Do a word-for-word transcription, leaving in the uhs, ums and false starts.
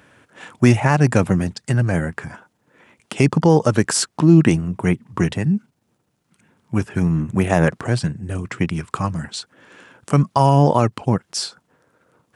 We had a government in America capable of excluding Great Britain, with whom we have at present no treaty of commerce, from all our ports,